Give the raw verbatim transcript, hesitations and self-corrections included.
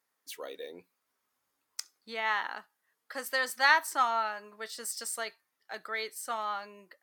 writing. Yeah, because there's that song, which is just like a great song